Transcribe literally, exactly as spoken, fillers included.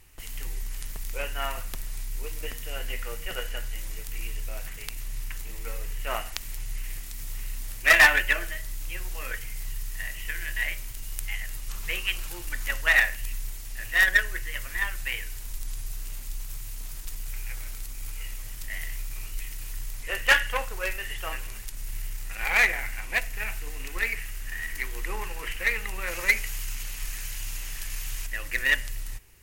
Well, now, would Mister Nicholl tell us something, will you please, about the new road south? Well, I was down the new road uh, Sunday night, and a big improvement to west. I found out was the canal bill. Uh, just talk away, Missus Thompson. Aye, I met that on the way. You were doing was staying away, right? They'll give it